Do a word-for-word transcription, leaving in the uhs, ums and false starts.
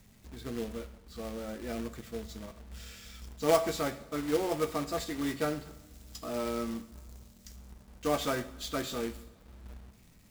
He's going to love it. So uh, yeah, I'm looking forward to that. So like I say, you all have a fantastic weekend. Um, drive safe, stay safe.